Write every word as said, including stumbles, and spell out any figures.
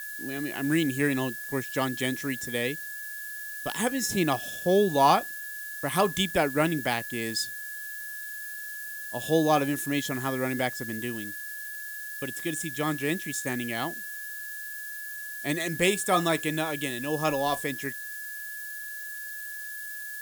I mean, I'm reading here, you know, of course, John Gentry today. But I haven't seen a whole lot for how deep that running back is. A whole lot of information on how the running backs have been doing. But it's good to see John Gentry standing out. And and based on, like, an, again, an no-huddle offense, you're